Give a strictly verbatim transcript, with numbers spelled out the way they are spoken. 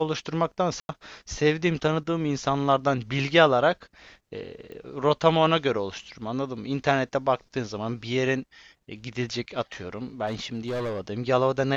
oluşturmaktansa sevdiğim, tanıdığım insanlardan bilgi alarak e, rotamı ona göre oluştururum. Anladın mı? İnternette baktığın zaman bir yerin e, gidilecek atıyorum. Ben şimdi Yalova'dayım. Yalova'da ne